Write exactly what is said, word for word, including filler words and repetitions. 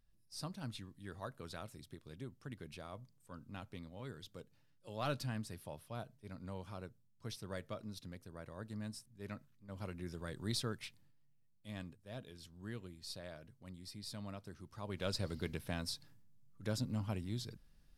sometimes you, your heart goes out to these people. They do a pretty good job for not being lawyers, but a lot of times they fall flat. They don't know how to push the right buttons to make the right arguments. They don't know how to do the right research. And that is really sad when you see someone out there who probably does have a good defense who doesn't know how to use it.